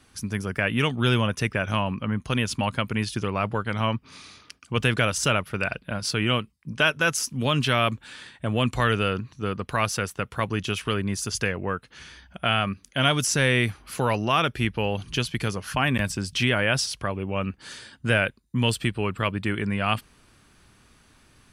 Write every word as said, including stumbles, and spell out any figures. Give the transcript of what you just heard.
and things like that. You don't really want to take that home. I mean, plenty of small companies do their lab work at home, but they've got a setup for that. Uh, so you don't, that that's one job and one part of the, the, the process that probably just really needs to stay at work. Um, and I would say for a lot of people, just because of finances, G I S is probably one that most people would probably do in the office.